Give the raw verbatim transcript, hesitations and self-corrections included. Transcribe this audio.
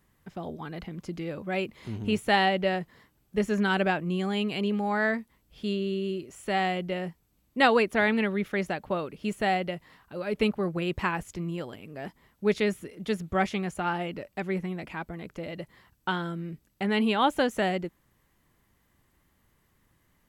F L wanted him to do, right? Mm-hmm. He said, uh, this is not about kneeling anymore. He said, uh, no, wait, sorry, I'm going to rephrase that quote. He said, I think we're way past kneeling, which is just brushing aside everything that Kaepernick did. Um, and then he also said,